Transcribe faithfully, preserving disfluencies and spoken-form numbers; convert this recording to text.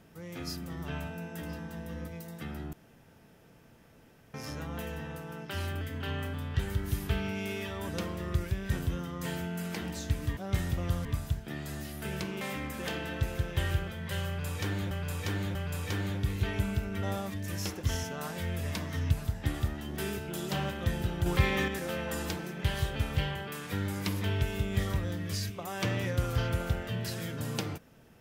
Raise my desire to feel the rhythm to a body feeding enough to deciding we'd like a widow to feel inspired to